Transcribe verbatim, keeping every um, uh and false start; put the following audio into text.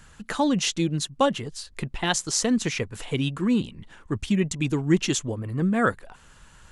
College students' budgets could pass the censorship of Hetty Green, reputed to be the richest woman in America.